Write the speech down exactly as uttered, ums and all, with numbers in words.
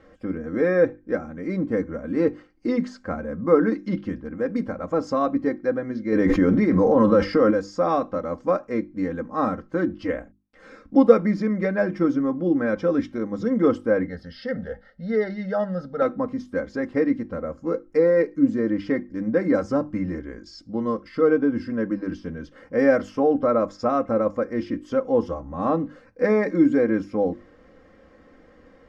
türevi yani integrali x kare bölü iki'dir ve bir tarafa sabit eklememiz gerekiyor değil mi? Onu da şöyle sağ tarafa ekleyelim, artı c. Bu da bizim genel çözümü bulmaya çalıştığımızın göstergesi. Şimdi y'yi yalnız bırakmak istersek her iki tarafı e üzeri şeklinde yazabiliriz. Bunu şöyle de düşünebilirsiniz. Eğer sol taraf sağ tarafa eşitse o zaman e üzeri sol